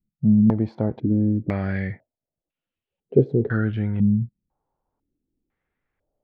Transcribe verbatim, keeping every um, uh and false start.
Maybe start today by just encouraging you